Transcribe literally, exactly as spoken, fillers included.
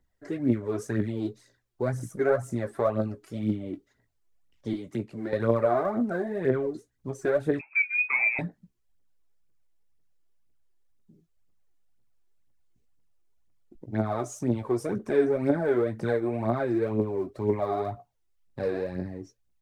em mim você vir com essas gracinhas falando que, que tem que melhorar, né? Eu, você acha isso? Ah, sim, com certeza, né? Eu entrego mais, eu tô lá é,